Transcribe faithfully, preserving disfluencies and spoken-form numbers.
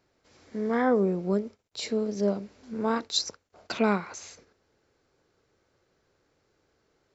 Mary went to the maths class.